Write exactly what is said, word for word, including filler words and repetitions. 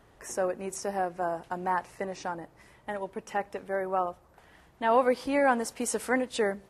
So it needs to have a, a matte finish on it, and it will protect it very well. Now over here on this piece of furniture,